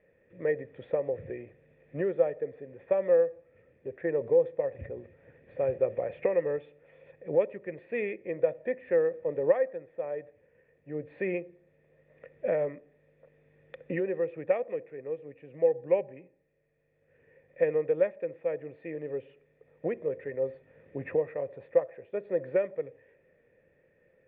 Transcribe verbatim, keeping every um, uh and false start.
made it to some of the news items in the summer, neutrino ghost particle sized up by astronomers. And what you can see in that picture on the right-hand side, you would see um, a universe without neutrinos, which is more blobby. And on the left-hand side, you'll see a universe with neutrinos, which wash out the structures. That's an example